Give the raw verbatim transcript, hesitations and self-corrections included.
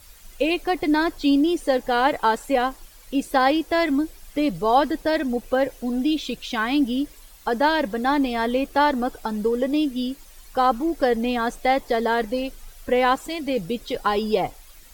एह् घटना चीनी सरकार आसेआ ईसाई धर्म ते बौद्ध धर्म उप्पर उं'दी शिक्षाएं गी अधार बनाने आह्‌ले धार्मक अंदोलनें गी काबू करने आस्तै चला'रदे प्रयासें दे बिच्च आई ऐ।